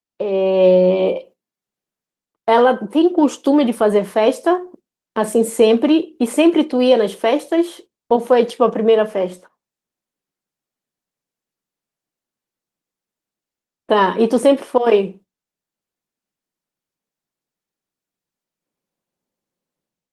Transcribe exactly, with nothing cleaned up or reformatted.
É, ela tem costume de fazer festa, assim, sempre? E sempre tu ia nas festas? Ou foi, tipo, a primeira festa? Tá, e tu sempre foi?